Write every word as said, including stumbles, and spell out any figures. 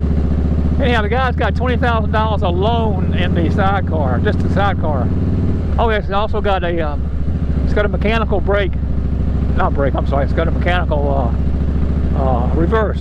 Anyhow, the guy's got twenty thousand dollars alone in the sidecar, just the sidecar. Oh, it's also got a, um, it's got a mechanical brake, not brake, I'm sorry, it's got a mechanical uh, uh, reverse.